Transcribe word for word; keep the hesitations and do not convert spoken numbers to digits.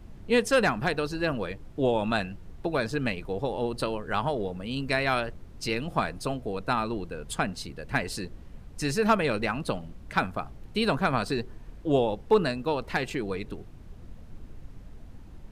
因为这两派都是认为我们不管是美国或欧洲，然后我们应该要减缓中国大陆的窜起的态势，只是他们有两种看法。第一种看法是我不能够太去围堵，